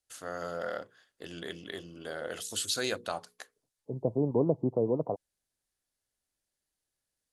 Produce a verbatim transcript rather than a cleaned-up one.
في ال ال ال الخصوصية بتاعتك. انت فين؟ بقول لك ايه، طيب بقول لك على